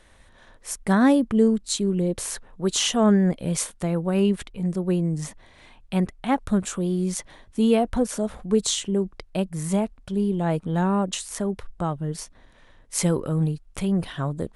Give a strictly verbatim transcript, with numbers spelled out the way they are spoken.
Sky blue tulips which shone as they waved in the winds, and apple trees, the apples of which looked exactly like large soap bubbles. So only think how the